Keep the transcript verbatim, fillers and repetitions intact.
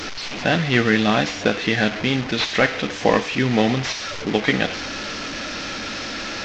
Then he realized that he had been distracted for a few moments looking at